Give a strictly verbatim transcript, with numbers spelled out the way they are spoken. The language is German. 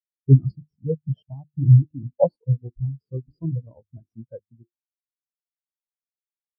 Den assoziierten Staaten in Mittel- und Osteuropa soll besondere Aufmerksamkeit gewidmet werden.